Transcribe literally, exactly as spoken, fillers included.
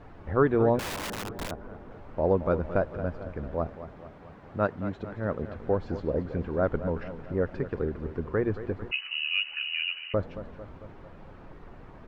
hurried along, followed by the fat domestic in black. Not used apparently to force his legs into rapid motion, he articulated with the greatest difficulty question.